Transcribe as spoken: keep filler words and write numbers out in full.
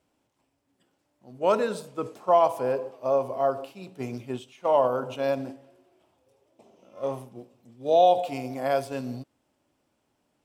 What is the profit of our keeping his charge and of walking as in